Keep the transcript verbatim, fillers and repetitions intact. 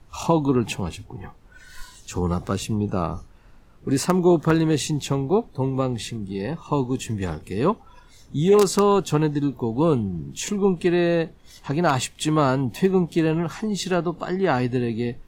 허그를 청하셨군요. 좋은 아빠십니다. 우리 삼구오팔님의 신청곡 동방신기의 허그 준비할게요. 이어서 전해드릴 곡은 출근길에 하긴 아쉽지만 퇴근길에는 한시라도 빨리 아이들에게